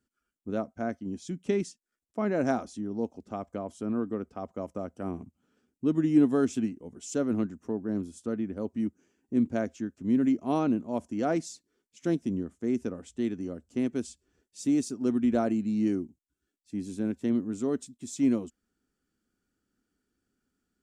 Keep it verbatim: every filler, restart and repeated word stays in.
without packing a suitcase? Find out how. See your local Topgolf center or go to top golf dot com. Liberty University, over seven hundred programs of study to help you impact your community on and off the ice. Strengthen your faith at our state-of-the-art campus. See us at liberty dot e d u. Caesars Entertainment Resorts and Casinos.